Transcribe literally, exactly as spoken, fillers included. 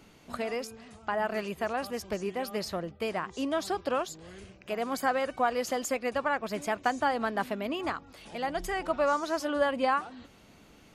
mujeres para realizar las despedidas de soltera. Y nosotros queremos saber cuál es el secreto para cosechar tanta demanda femenina. En la noche de COPE vamos a saludar ya